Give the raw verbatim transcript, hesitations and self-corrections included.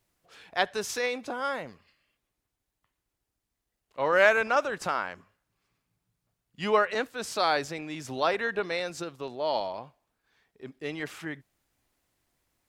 at the same time. Or at another time, you are emphasizing these lighter demands of the law, and you're forgetting